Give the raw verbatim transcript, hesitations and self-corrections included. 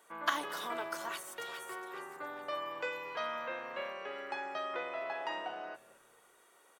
Iconoclastic.